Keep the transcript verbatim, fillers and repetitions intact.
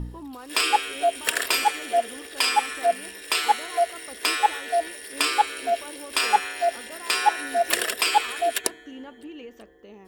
को मन में एक बार फेशियल जरूर कराना चाहिए। अगर आपका पच्चीस साल से ऊपर हो तो अगर आपका नीचे आप इसका क्लीनअप भी ले सकते हैं।